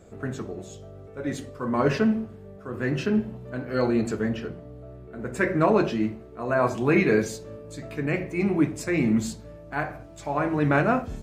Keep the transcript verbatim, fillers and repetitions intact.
principles. That is promotion, prevention, and early intervention. And the technology allows leaders to connect in with teams at timely manner